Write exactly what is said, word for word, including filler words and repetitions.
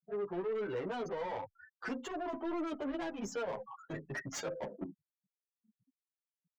그리고 도로를 내면서 그쪽으로 뚫으면 또 해답이 있어요. 그렇죠?